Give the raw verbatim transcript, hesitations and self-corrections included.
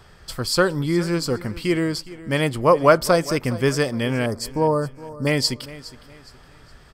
For certain users or computers, manage what websites they can visit in Internet Explorer, manage security.